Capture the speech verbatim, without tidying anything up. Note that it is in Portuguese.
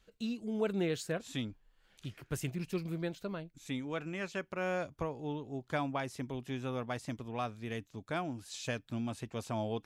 e um arnês, certo? Sim. E que, para sentir os teus movimentos também. Sim, o arnês é para, para o, o cão vai sempre, o utilizador vai sempre do lado direito do cão, exceto numa situação ou outra